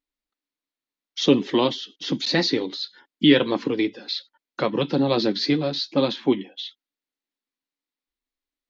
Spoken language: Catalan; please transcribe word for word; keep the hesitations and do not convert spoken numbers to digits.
Són flors subsèssils i hermafrodites que broten a les axil·les de les fulles.